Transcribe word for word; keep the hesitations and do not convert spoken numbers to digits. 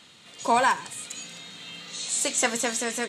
Call us. Six seven seven seven seven.